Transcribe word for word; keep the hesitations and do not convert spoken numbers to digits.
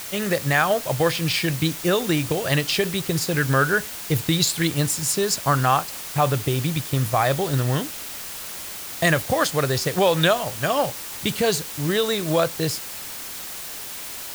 saying that now abortion should be illegal and it should be considered murder if these three instances are not how the baby became viable in the womb? And of course, what do they say? Well, no, no, because really what this